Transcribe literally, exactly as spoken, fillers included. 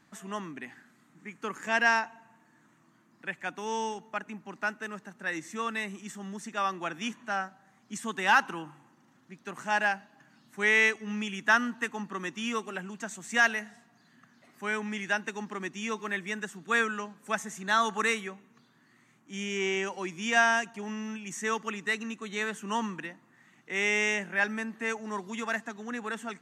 Su nombre. Víctor Jara rescató parte importante de nuestras tradiciones, hizo música vanguardista, hizo teatro. Víctor Jara fue un militante comprometido con las luchas sociales, fue un militante comprometido con el bien de su pueblo, fue asesinado por ello. Y hoy día que un liceo politécnico lleve su nombre es realmente un orgullo para esta comuna y por eso